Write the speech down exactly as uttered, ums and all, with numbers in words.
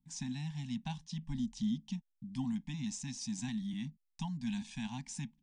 accélère et les partis politiques, dont le P S et ses alliés, tentent de la faire accepter.